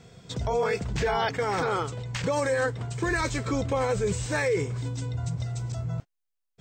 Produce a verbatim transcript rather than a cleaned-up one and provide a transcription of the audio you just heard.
Oink dot com. Go there, print out your coupons, and save.